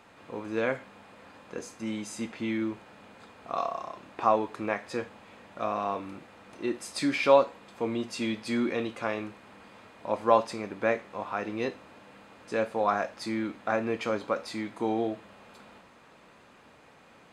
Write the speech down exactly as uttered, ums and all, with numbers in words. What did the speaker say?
over there. That's the C P U uh, power connector. Um, it's too short for me to do any kind of routing at the back or hiding it. Therefore I had to I had no choice but to go